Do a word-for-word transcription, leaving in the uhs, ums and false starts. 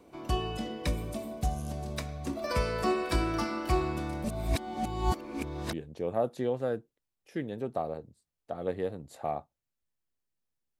研究他季后赛去年就打得很打得也很差，